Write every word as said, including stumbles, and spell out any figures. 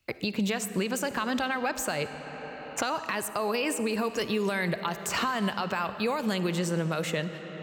you can just leave us a comment on our website. So, as always, we hope that you learned a ton about your languages and emotion.